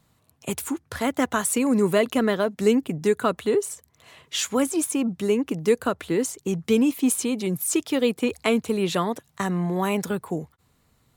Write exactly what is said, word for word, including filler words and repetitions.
Êtes-vous prête à passer aux nouvelles caméras Blink deux K plus? Choisissez Blink deux K plus et bénéficiez d'une sécurité intelligente à moindre coût.